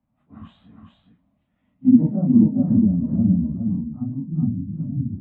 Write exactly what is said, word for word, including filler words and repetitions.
Il vocabolo